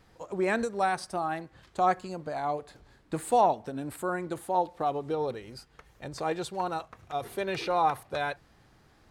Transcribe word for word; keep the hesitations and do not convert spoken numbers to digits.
We ended last time talking about default and inferring default probabilities. And so I just want to uh, finish off that